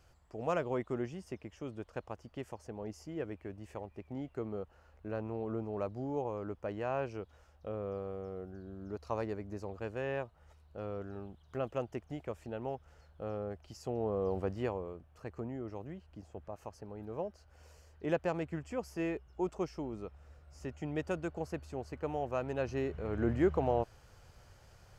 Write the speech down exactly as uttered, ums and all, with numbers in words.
Pour moi, l'agroécologie, c'est quelque chose de très pratiqué forcément ici, avec différentes techniques comme la non, le non-labour, le paillage, euh, le travail avec des engrais verts, euh, le, plein plein de techniques hein, finalement euh, qui sont, euh, on va dire, euh, très connues aujourd'hui, qui ne sont pas forcément innovantes. Et la permaculture, c'est autre chose. C'est une méthode de conception, c'est comment on va aménager euh, le lieu, comment